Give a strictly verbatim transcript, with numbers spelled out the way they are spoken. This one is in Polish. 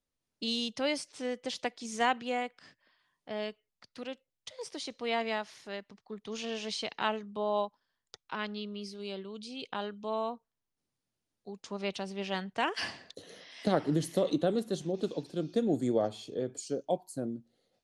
I to jest też taki zabieg, który często się pojawia w popkulturze, że się albo animizuje ludzi, albo uczłowiecza zwierzęta. Tak, wiesz co, i tam jest też motyw, o którym ty mówiłaś przy Obcym,